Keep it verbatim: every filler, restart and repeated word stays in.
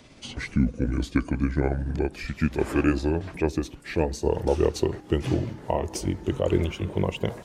Știu cum este, că deja am dat și citafereză și asta este șansa la viață pentru alții pe care nici nu cunoaștem.